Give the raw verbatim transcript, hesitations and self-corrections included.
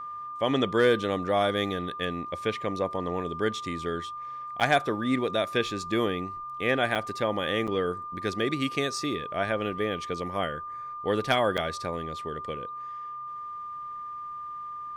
If I'm in the bridge and I'm driving and, and a fish comes up on the, one of the bridge teasers, I have to read what that fish is doing, and I have to tell my angler, because maybe he can't see it. I have an advantage because I'm higher, or the tower guy's telling us where to put it.